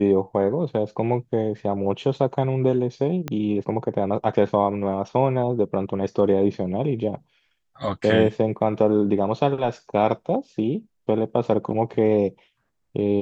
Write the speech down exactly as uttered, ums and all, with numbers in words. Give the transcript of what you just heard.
videojuego. O sea, es como que si a muchos sacan un D L C y es como que te dan acceso a nuevas zonas, de pronto una historia adicional y ya. Ok. Pues en cuanto al, digamos, a las cartas, sí, suele pasar como que